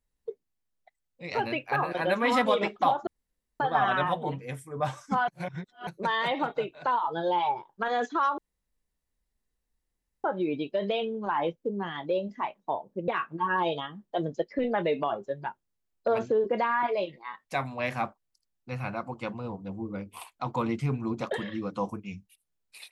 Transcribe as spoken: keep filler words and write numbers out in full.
เอ้ย พอัอนนั้นติ๊กอันต็อกนั้นอัมันนจะชนั้นไม่ใช่เพราะ อบมีแบบโฆ TikTok ษหรือเปล่า ณาอันนั้นเพราะไงปุ่ม F หรือเปล่า พอไม่พอติ๊กต็อกนั่นแหละมันจะชอบแบบอยู่ดีก็เด้งไลฟ์ขึ้นมาเด้งขายของคืออยากได้นะแต่มันจะขึ้นมาบ่อยๆจนแบบเออมันซื้อก็ได้อะไรอย่างเงี้ยจำไว้ครับ ในฐานะโปรแกรมเมอร์ผมจะพูดไว้อัลกอริทึมรู้จักคุณดีกว่าตัวคุณเอง